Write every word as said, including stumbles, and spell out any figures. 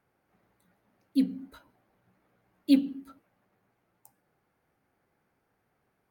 Ip, ip.